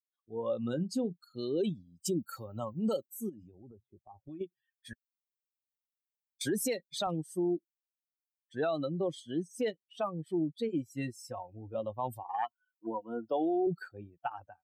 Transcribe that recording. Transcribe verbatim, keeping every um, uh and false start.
我们就可以尽可能的自由的去发挥，只实现上述，只要能够实现上述这些小目标的方法，我们都可以大胆